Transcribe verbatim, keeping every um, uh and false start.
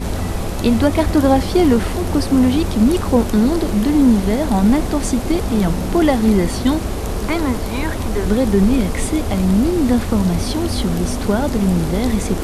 Il doit cartographier le fond cosmologique micro-ondes de l'univers en intensité et en polarisation, des mesures qui devraient donner accès à une mine d'informations sur l'histoire de l'univers et ses